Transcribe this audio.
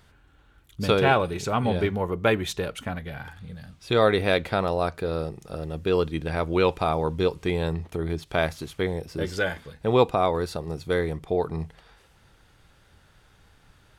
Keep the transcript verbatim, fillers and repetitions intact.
mentality. So, so I'm going to yeah. be more of a baby steps kind of guy, you know. So he already had kind of like a, an ability to have willpower built in through his past experiences. Exactly. And willpower is something that's very important.